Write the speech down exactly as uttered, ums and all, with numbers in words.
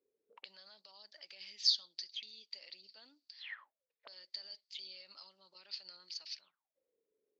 إن أنا باقعد أجهّز شنطتي تقريبًا في تلات أيام أول ما باعرف إن أنا مسافرة.